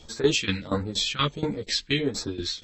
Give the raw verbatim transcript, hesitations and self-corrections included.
conversation on his shopping experiences.